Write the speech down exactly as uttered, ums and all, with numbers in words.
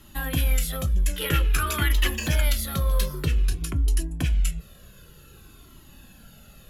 Quiero probar tu beso.